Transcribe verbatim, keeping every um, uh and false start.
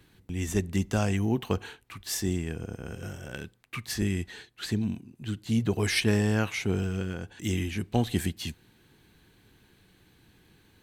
les aides d'État et autres, toutes ces, euh, toutes ces, tous ces outils de recherche. Euh, et je pense qu'effectivement,